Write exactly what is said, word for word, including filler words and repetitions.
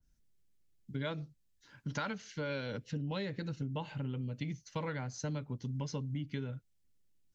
بجد. انت عارف آه، في المية كده في البحر لما تيجي تتفرج على السمك وتتبسط بيه كده،